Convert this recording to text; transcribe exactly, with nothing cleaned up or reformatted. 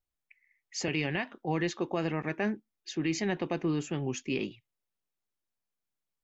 Zorionak ohorezko koadro horretan zure izena topatu duzuen guztiei.